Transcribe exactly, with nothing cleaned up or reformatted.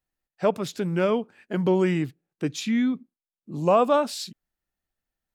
Help us to know and believe that you love us,